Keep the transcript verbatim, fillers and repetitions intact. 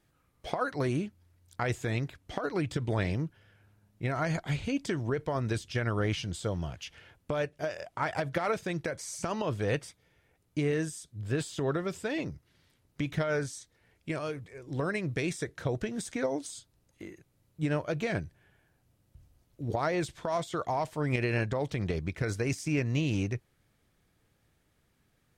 Partly, I think, partly to blame. You know, I, I hate to rip on this generation so much, but uh, I, I've got to think that some of it is this sort of a thing. Because, you know, learning basic coping skills, you know, again, why is Prosser offering it in Adulting Day? Because they see a need